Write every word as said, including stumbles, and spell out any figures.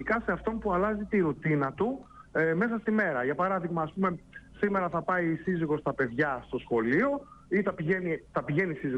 σε αυτόν που αλλάζει τη ρουτίνα του ε, μέσα στη μέρα. Για παράδειγμα, ας πούμε, σήμερα θα πάει η σύζυγος στα παιδιά στο σχολείο ή τα πηγαίνει, τα πηγαίνει η σύζυγος